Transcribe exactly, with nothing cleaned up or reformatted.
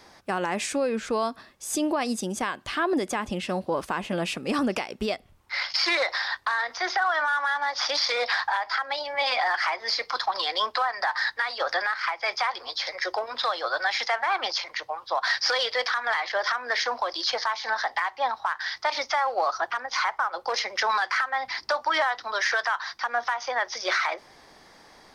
要来说一说新冠疫情下他们的家庭生活发生了什么样的改变。是啊、呃，这三位妈妈呢，其实呃，他们因为呃孩子是不同年龄段的，那有的呢还在家里面全职工作，有的呢是在外面全职工作，所以对他们来说，他们的生活的确发生了很大变化。但是在我和他们采访的过程中呢，他们都不约而同的说到，他们发现了自己孩子